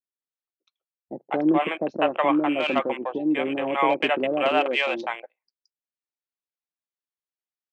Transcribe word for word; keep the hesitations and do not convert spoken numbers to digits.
Actualmente está trabajando en la composición de una ópera titulada Río de Sangre.